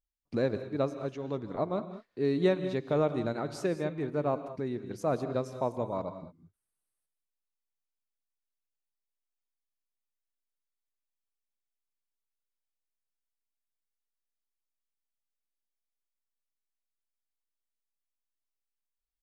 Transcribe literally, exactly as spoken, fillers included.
Evet, biraz acı olabilir ama e, yenmeyecek kadar değil. Hani acı sevmeyen biri de rahatlıkla yiyebilir. Sadece biraz fazla baharatlı.